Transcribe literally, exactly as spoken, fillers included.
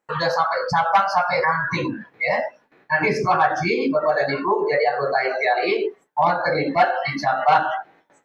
sudah sampai cabang sampai ranting, ya. Nanti setelah haji, Bapak dan Ibu menjadi anggota I T I, mohon terlibat di cabang